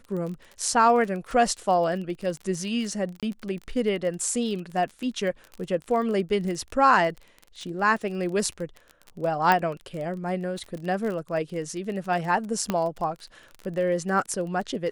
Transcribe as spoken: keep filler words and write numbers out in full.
bridegroom, soured and crestfallen because disease had deeply pitted and seamed that feature which had formerly been his pride, she laughingly whispered, "Well, I don't care. My nose could never look like his, even if I had the smallpox, for there is not so much of it